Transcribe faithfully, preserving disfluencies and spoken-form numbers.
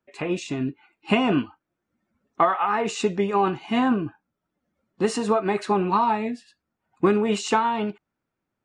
Him. Our eyes should be on Him. This is what makes one wise. When we shine,